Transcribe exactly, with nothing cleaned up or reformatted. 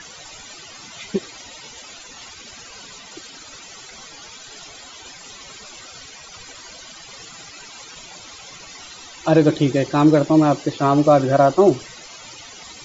अरे तो ठीक है, काम करता हूँ मैं, आपके शाम को आज घर आता हूँ,